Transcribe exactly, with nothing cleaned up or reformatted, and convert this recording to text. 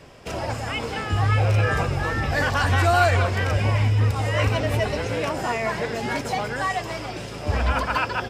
They're gonna set the tree on fire. It takes about a minute.